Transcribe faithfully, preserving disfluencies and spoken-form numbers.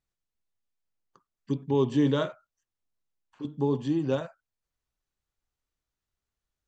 Futbolcuyla futbolcuyla